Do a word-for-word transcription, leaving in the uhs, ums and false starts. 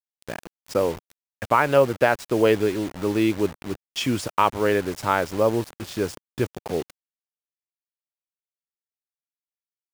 that. So if I know that that's the way the the league would, would choose to operate at its highest levels, it's just difficult